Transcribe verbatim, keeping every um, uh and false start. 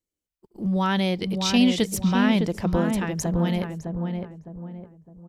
wanted, it changed its mind a couple of times on when it